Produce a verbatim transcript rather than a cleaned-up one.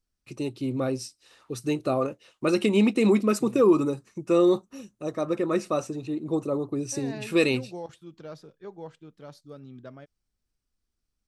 que tem aqui mais ocidental, né? Mas aqui anime tem muito mais Sim. conteúdo, né? Então acaba que é mais fácil a gente encontrar alguma coisa assim É, eu diferente. gosto do traço, eu gosto do traço do anime da maioria.